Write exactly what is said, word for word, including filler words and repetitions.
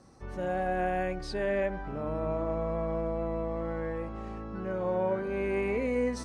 Thanks employ, no is